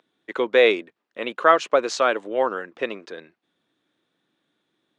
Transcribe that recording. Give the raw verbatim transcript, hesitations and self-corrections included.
Dick obeyed, and he crouched by the side of Warner and Pennington.